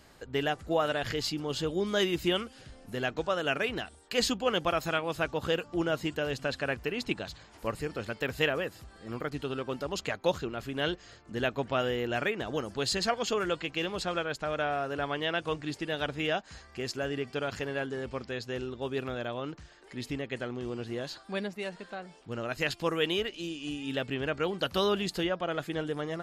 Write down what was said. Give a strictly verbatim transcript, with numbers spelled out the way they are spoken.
de la cuadragésimo segunda edición de la Copa de la Reina. ¿Qué supone para Zaragoza coger una cita de estas características? Por cierto, es la tercera vez, en un ratito te lo contamos, que acoge una final de la Copa de la Reina. Bueno, pues es algo sobre lo que queremos hablar a esta hora de la mañana con Cristina García, que es la directora general de Deportes del Gobierno de Aragón. Cristina, ¿qué tal? Muy buenos días. Buenos días, ¿qué tal? Bueno, gracias por venir y, y, y la primera pregunta, ¿todo listo ya para la final de mañana?